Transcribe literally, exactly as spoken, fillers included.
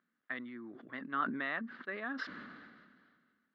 And you went not mad, they asked.